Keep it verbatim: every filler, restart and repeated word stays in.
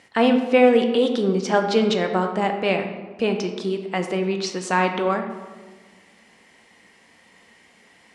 I am fairly aching to tell Ginger about that bear, panted Keith as they reached the side door.